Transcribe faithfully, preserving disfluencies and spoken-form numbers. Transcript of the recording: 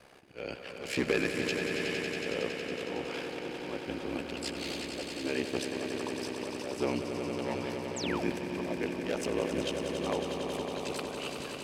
uh, ar fi benefice uh, pentru, pentru noi toți. Merită să contează unul dintre probabil viața lor nici nu au făcut acest lucru.